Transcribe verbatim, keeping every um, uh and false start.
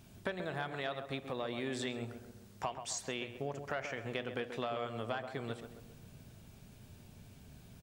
Depending on how many other people are using pumps, the water pressure can get a bit lower and the vacuum that